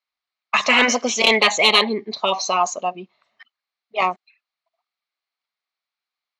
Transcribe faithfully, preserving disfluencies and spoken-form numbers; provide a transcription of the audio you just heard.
Ach, da haben sie gesehen, dass er dann hinten drauf saß oder wie? Ja.